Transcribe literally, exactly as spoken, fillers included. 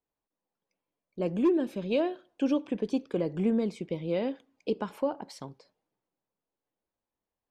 La glume inférieure, toujours plus petite que la glumelle supérieure, est parfois absente.